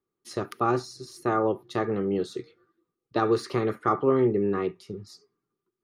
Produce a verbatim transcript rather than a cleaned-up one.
It's a fast style of techno music that was kind of popular in the nineties.